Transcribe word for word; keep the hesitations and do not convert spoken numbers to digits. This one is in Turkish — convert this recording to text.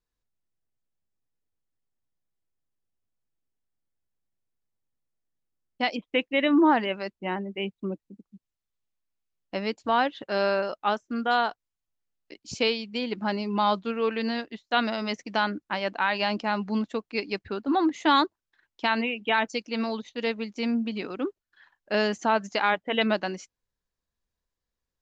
Ya isteklerim var, evet, yani değiştirmek istedim. Evet, var. Ee, aslında şey değilim, hani mağdur rolünü üstlenmiyorum. Eskiden ay, ya da ergenken bunu çok ya- yapıyordum ama şu an kendi gerçekliğimi oluşturabileceğimi biliyorum. Ee, sadece ertelemeden işte.